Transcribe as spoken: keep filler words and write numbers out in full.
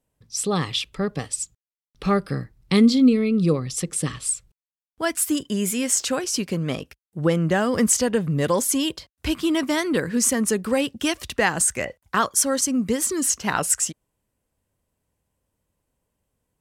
slash purpose. Parker, engineering your success. What's the easiest choice you can make? Window instead of middle seat? Picking a vendor who sends a great gift basket? Outsourcing business tasks?